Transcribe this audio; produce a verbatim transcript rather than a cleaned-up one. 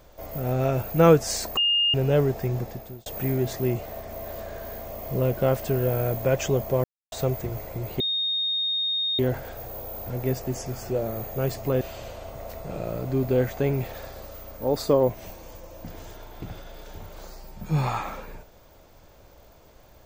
Uh, now it's and everything, but it was previously like after a bachelor party or something in here. I guess this is a nice place uh, do their thing. Also